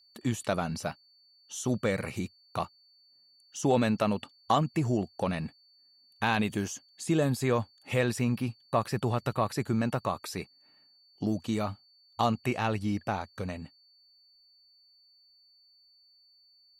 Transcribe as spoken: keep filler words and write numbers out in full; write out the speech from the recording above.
ystävänsä, Superhikka. Suomentanut Antti Hulkkonen. Äänitys Silensio, Helsinki kaksituhattakaksikymmentäkaksi. Lukija Antti L J Pääkkönen.